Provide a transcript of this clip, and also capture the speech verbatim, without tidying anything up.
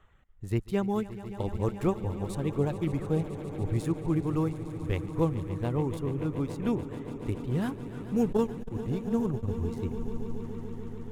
যেতিয়া মই অভদ্ৰ কৰ্মচাৰীগৰাকীৰ বিষয়ে অভিযোগ কৰিবলৈ বেংকৰ মেনেজাৰৰ ওচৰলৈ গৈছিলো তেতিয়া মোৰ বৰ উদ্বিগ্ন অনুভৱ হৈছিল।